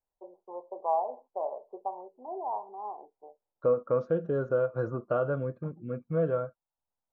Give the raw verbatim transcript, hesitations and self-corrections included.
coisas que você gosta, fica muito melhor, não acha? Com, com certeza, é. O resultado é muito, muito melhor.